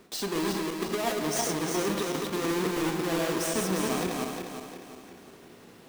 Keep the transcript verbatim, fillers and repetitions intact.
to the brightness of the window blue cinema.